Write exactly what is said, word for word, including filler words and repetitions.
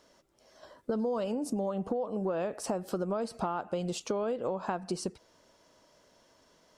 Lemoyne's more important works have for the most part been destroyed or have disappeared.